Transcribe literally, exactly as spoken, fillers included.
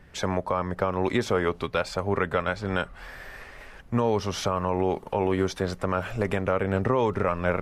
sen mukaan, mikä on ollut iso juttu tässä Hurricanesin nousussa, on ollut, ollut justiinsa tämä legendaarinen Roadrunner